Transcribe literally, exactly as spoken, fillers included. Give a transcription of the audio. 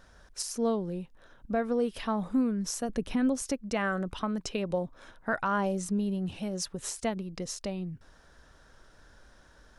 Slowly, Beverly Calhoun set the candlestick down upon the table, her eyes meeting his with steady disdain.